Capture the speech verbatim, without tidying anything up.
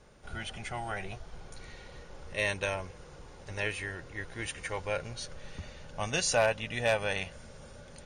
cruise control ready. And um, and there's your, your cruise control buttons. On this side, you do have a